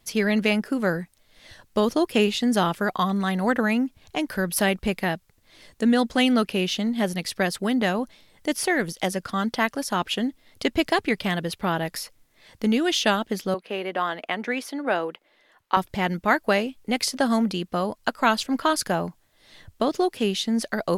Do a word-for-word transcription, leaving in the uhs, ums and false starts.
here in Vancouver. Both locations offer online ordering and curbside pickup. The Mill Plain location has an express window that serves as a contactless option to pick up your cannabis products. The newest shop is located on Andreessen Road, off Padden Parkway, next to the Home Depot, across from Costco. Both locations are open